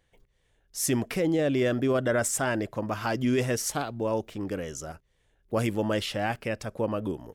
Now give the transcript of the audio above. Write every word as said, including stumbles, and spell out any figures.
Si Mkenya aliyeambiwa darasani kwamba hajui hesabu au Kiingereza, kwa hivyo maisha yake yatakuwa magumu.